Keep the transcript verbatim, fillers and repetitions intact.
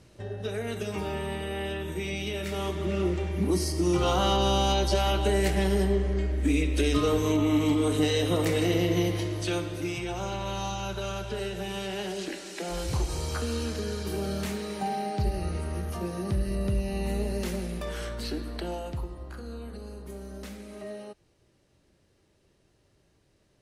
दर्द में भी ये लब मुस्कुरा जाते हैं, बीते लम्हे हमें जब भी याद आते हैं।